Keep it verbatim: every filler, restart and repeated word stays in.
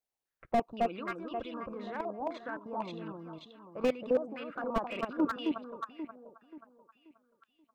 К таким людям принадлежал Ишак Яшин, религиозный реформатор Индии,